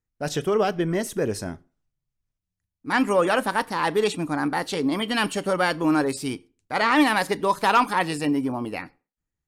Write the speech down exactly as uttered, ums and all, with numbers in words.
و چطور باید به مصر برسم؟ من رویا رو فقط تعبیرش میکنم بچه، نمیدونم چطور باید به اونا رسید. برای همین هم هست که دخترام خرج زندگی ما میدن.